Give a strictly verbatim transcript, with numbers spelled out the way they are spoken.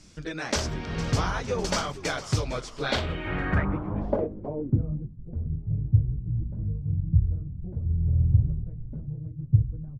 and asked him, why your mouth got so much platinum?